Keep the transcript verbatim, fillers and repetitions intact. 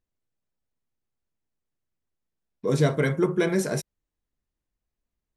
O sea, por ejemplo, planes así.